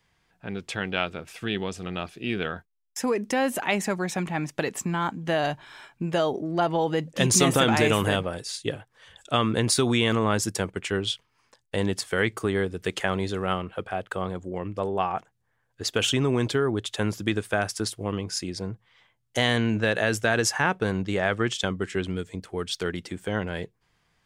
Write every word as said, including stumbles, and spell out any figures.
And it turned out that three wasn't enough either. So it does ice over sometimes, but it's not the the level, the deepness And sometimes of they don't that... have ice, yeah. Um, and so we analyze the temperatures, and it's very clear that the counties around Hapatcong have warmed a lot, especially in the winter, which tends to be the fastest warming season. And that as that has happened, the average temperature is moving towards thirty-two Fahrenheit.